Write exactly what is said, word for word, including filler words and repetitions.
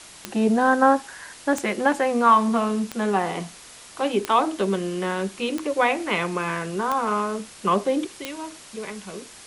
kia nó nó nó sẽ nó sẽ ngon hơn. Nên là có gì tối tụi mình, ờ, kiếm cái quán nào mà nó, ơ, nổi tiếng chút xíu á, vô ăn thử.